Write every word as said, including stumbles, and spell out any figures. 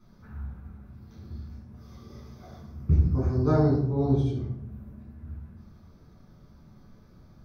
А фундамент полностью